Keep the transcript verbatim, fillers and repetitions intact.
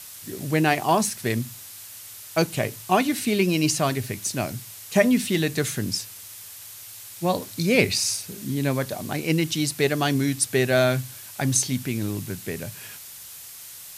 when I ask them, okay, are you feeling any side effects? No. Can you feel a difference? Well, yes. You know what? My energy is better, my mood's better, I'm sleeping a little bit better.